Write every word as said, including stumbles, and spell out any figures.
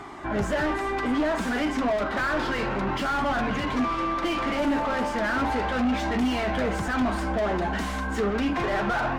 Ja sam recimo tražila i proučavala, međutim te kreme koje se nanose to ništa nije, to je samo spolja. Celulit treba